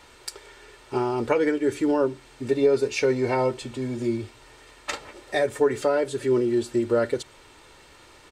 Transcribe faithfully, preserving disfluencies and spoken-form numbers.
Uh, I'm probably going to do a few more videos that show you how to do the add forty-fives if you want to use the brackets.